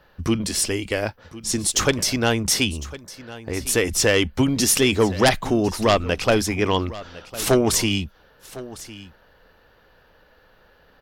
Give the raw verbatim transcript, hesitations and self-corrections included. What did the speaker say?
Bundesliga since twenty nineteen. It's it's a Bundesliga record run. They're closing in on forty